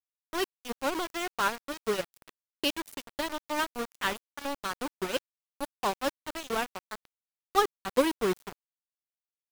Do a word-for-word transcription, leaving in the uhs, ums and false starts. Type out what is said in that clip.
মই কিহৰ মাজেৰে পাৰ হৈ গৈ আছো সেইটো চিন্তা নকৰা মোৰ চাৰিওফালৰ মানুহবোৰে মোক সহজভাৱে লোৱাৰ কথাত মই ভাগৰি পৰিছোঁ।